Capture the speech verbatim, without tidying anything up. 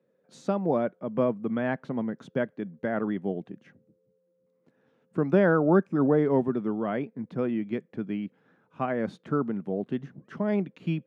somewhat above the maximum expected battery voltage. From there, work your way over to the right until you get to the highest turbine voltage, trying to keep